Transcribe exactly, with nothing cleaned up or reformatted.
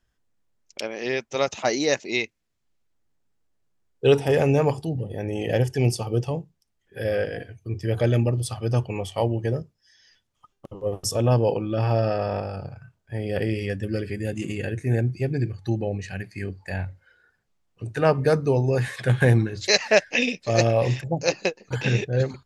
يعني ايه طلعت حقيقة في ايه؟ طلعت حقيقة إن هي مخطوبة، يعني عرفت من صاحبتها. آه كنت بكلم برضو صاحبتها، كنا أصحاب وكده. بسألها بقول لها هي إيه، هي الدبلة اللي في إيديها دي إيه؟ قالت لي يا ابني دي مخطوبة ومش عارف إيه وبتاع. قلت لها بجد والله. تمام ماشي. فقمت فاهم.